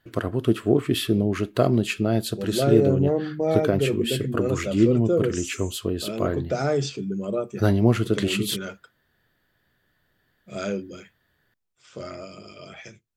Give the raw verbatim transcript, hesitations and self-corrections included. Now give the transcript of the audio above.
поработать в офисе, но уже там начинается преследование, заканчивающееся пробуждением и параличом в своей спальне. Она не может отличить